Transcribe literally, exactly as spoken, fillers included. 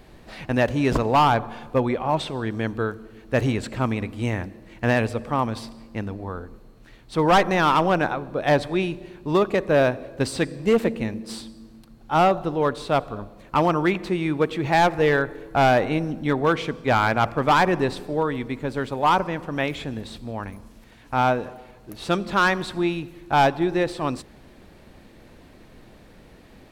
and that he is alive, but we also remember that he is coming again, and that is a promise in the Word. So right now, I want to, as we look at the, the significance of the Lord's Supper, I want to read to you what you have there uh, in your worship guide. I provided this for you because there's a lot of information this morning. Uh, sometimes we uh, do this on